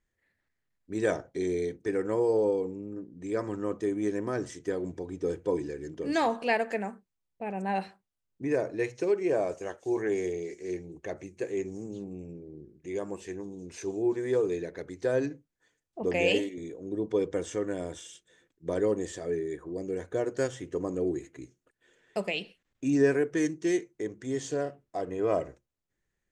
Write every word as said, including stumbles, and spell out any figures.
Mira, eh, pero no, n- digamos, no te viene mal si te hago un poquito de spoiler entonces. No, claro que no, para nada. Mira, la historia transcurre en capita- en un, digamos, en un suburbio de la capital, Ok, donde hay un grupo de personas, varones, eh, jugando las cartas y tomando whisky. ok. Y de repente empieza a nevar.